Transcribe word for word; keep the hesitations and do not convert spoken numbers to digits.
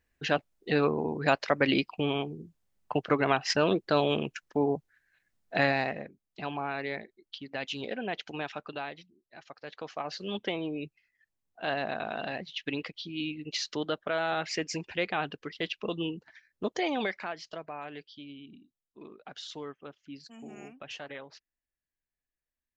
Eu já, eu já trabalhei com, com programação, então, tipo, é, é uma área que dá dinheiro, né? Tipo, minha faculdade, a faculdade que eu faço não tem. É, a gente brinca que a gente estuda para ser desempregado, porque, tipo, não, não tem um mercado de trabalho que uh, absorva físico Uhum. bacharel.